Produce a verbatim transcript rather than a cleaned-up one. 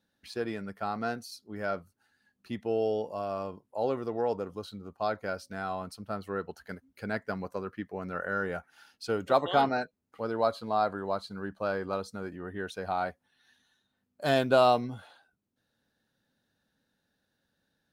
City in the comments. We have people uh, all over the world that have listened to the podcast now, and sometimes we're able to con- connect them with other people in their area. So drop a comment, whether you're watching live or you're watching the replay. Let us know that you were here. Say hi. And um,